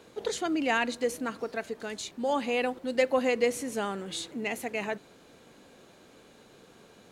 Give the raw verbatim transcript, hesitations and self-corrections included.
Outros familiares desse narcotraficante morreram no decorrer desses anos, nessa guerra.